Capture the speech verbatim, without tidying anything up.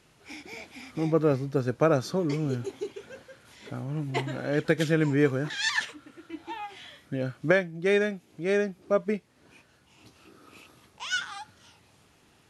Un pato de fruta se para solo, mira. Cabrón, este que es el mi viejo, ya. Mira. Ven, Jaden, Jaden, papi.